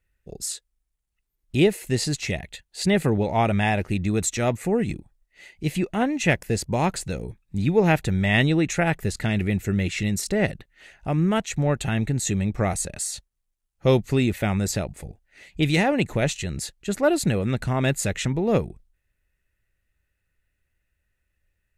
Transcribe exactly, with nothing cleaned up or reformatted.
If this is checked, Sniffer will automatically do its job for you. If you uncheck this box, though, you will have to manually track this kind of information instead, a much more time-consuming process. Hopefully you found this helpful. If you have any questions, just let us know in the comments section below.